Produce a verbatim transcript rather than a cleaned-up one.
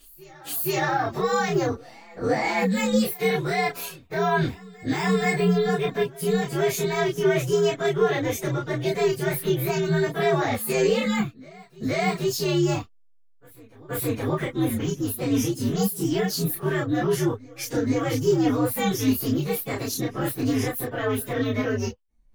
Все понял. Ладно, мистер Баттон, нам надо немного подтянуть ваши навыки вождения по городу, чтобы подготовить вас к экзамену на права, все верно? Да, отвечаю я. После того, как мы с Бритни стали жить вместе, я очень скоро обнаружил, что для вождения в Лос-Анджелесе недостаточно просто держаться правой стороны дороги.